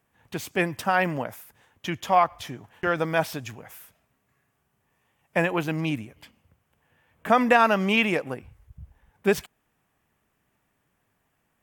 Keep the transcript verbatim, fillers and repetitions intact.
to spend time with, to talk to, share the message with. And it was immediate. Come down immediately. This